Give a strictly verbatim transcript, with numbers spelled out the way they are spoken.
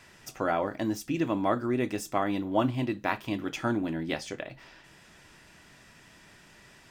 per hour and the speed of a Margarita Gasparian one-handed backhand return winner yesterday.